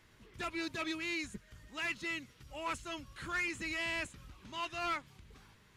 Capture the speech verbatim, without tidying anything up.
W W E's legend, awesome, crazy ass mother